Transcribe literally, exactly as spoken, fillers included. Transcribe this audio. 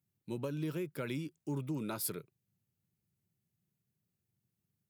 مبلغِ کڑی اردو نثر